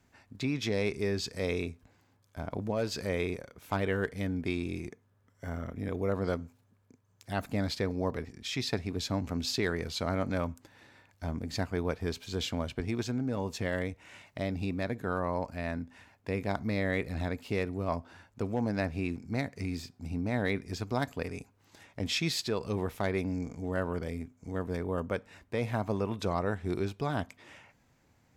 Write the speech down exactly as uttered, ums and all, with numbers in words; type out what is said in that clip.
D J is a uh, was a fighter in the uh, you know whatever the Afghanistan war, but she said he was home from Syria, so I don't know um, exactly what his position was. But he was in the military, and he met a girl, and they got married and had a kid. Well, the woman that he mar- he's he married is a black lady, and she's still over fighting wherever they wherever they were. But they have a little daughter who is black.